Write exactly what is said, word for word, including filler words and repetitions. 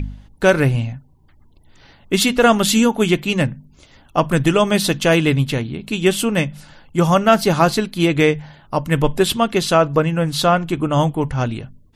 کر رہے ہیں۔ اسی طرح مسیحیوں کو یقیناً اپنے دلوں میں سچائی لینی چاہیے کہ یسوع نے یوحنا سے حاصل کیے گئے اپنے بپتسمہ کے ساتھ بنی نوع انسان کے گناہوں کو اٹھا لیا۔